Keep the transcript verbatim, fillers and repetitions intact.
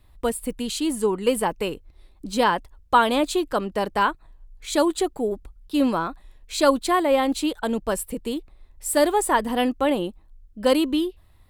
उपस्थितीशी जोडले जाते, ज्यात पाण्याची कमतरता, शौचकूप किंवा शौचालयांची अनुपस्थिती, सर्वसाधारणपणे गरीबी